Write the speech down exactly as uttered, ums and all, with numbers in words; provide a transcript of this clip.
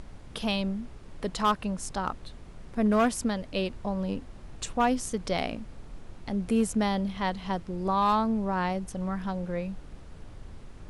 came, the talking stopped, for Norsemen ate only twice a day, and these men had had long rides and were hungry.